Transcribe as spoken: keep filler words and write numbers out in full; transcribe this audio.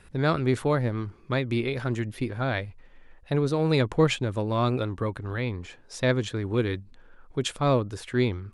The mountain before him might be eight hundred feet high, and was only a portion of a long, unbroken range, savagely wooded, which followed the stream.